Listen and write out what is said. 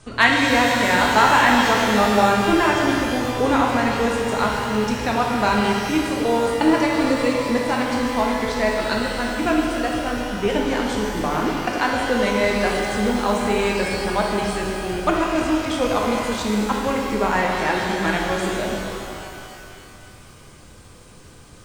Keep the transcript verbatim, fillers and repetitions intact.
Einige Jahre her war bei einem Job in London, ein Kunde hatte mich gebucht, ohne auf meine Größe zu achten, die Klamotten waren mir viel zu groß. Dann hat der Kunde sich mit seinem Team vor mich gestellt und angefangen, über mich zu lästern, während wir am Shooten waren. Hat alles bemängelt, dass ich zu jung aussehe, dass die Klamotten nicht sitzen und hat versucht, die Schuld auf mich zu schieben, obwohl ich überall ehrlich mit meiner Größe bin.